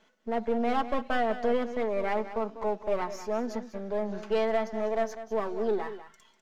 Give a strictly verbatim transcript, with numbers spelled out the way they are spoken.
La primera preparatoria federal por cooperación se fundó en Piedras Negras, Coahuila.